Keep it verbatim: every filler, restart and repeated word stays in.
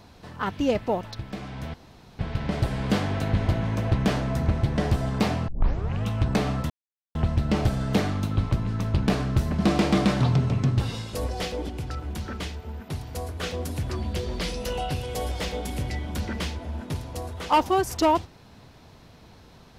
at the airport. Our first stop